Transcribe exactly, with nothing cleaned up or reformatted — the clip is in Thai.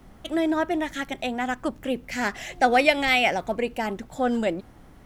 น้อยๆเป็นราคากันเองน่ารักกรุบกริบค่ะแต่ว่ายังไงอ่ะเราก็บริการทุกคนเหมือน